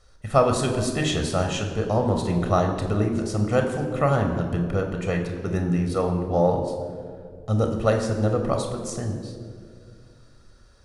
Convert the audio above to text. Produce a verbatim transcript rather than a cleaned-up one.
If I were superstitious, I should be almost inclined to believe that some dreadful crime had been perpetrated within these old walls, and that the place had never prospered since.